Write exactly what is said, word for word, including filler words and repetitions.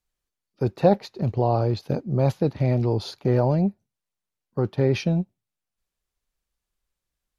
The text implies that method handles scaling, rotation,